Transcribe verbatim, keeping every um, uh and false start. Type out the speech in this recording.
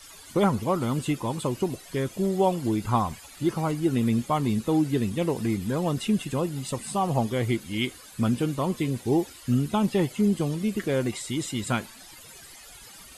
舉行咗兩次廣受矚目嘅孤汪會談，以及喺二零零八年到二零一六年兩岸簽署咗二十三項嘅協議。民進黨政府唔單止係尊重呢啲嘅歷史事實。